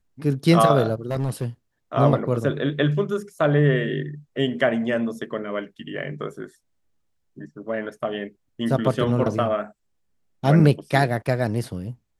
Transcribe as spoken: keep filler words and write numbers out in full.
Que quién sabe, la Ah, verdad no sé. ah, No me bueno, pues acuerdo. el, el, el punto es que sale encariñándose con la Valquiria, entonces dices, bueno, está bien, Esa parte inclusión no la vi. forzada. A mí Bueno, me pues sí. caga que hagan eso, ¿eh?